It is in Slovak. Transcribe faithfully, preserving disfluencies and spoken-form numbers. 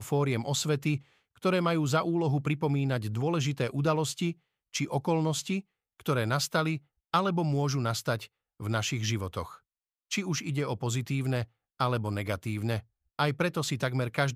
fóriem osvety, ktoré majú za úlohu pripomínať dôležité udalosti či okolnosti, ktoré nastali alebo môžu nastať v našich životoch. Či už ide o pozitívne alebo negatívne, aj preto si takmer každý